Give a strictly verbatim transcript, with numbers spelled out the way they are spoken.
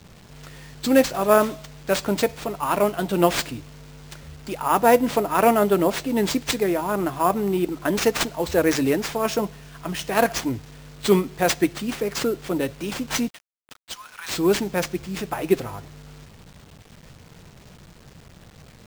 Zunächst aber das Konzept von Aaron Antonowsky. Die Arbeiten von Aaron Antonowsky in den siebziger Jahren haben neben Ansätzen aus der Resilienzforschung am stärksten zum Perspektivwechsel von der Defizit- zur Ressourcenperspektive beigetragen.